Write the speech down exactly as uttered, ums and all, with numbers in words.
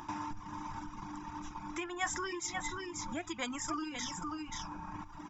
Ты меня слышишь? Я тебя не слышу. Я тебя не слышу.